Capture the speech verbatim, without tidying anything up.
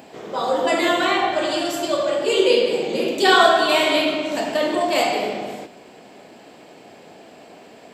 Bowl बना हुआ है और ये उसके ऊपर की लिड है। लिड क्या होती है? लिड ढक्कन को कहते हैं।